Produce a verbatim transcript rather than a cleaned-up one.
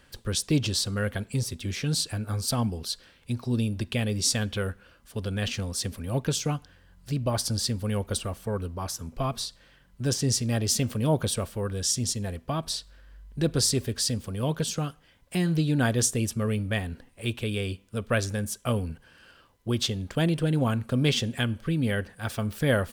prestigious American institutions and ensembles, including the Kennedy Center for the National Symphony Orchestra, the Boston Symphony Orchestra for the Boston Pops, the Cincinnati Symphony Orchestra for the Cincinnati Pops, the Pacific Symphony Orchestra, and the United States Marine Band, aka the President's Own, which in twenty twenty-one commissioned and premiered a fanfare